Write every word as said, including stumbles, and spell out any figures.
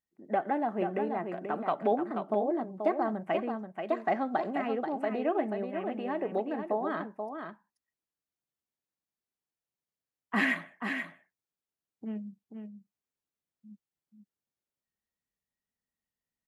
Đợt đó là Huyền đi là tổng cộng bốn thành phố, là chắc là mình phải đi chắc phải hơn bảy ngày đúng không? Phải đi rất là nhiều ngày mới đi hết được bốn thành phố hả? À, à. Ừm, ừm.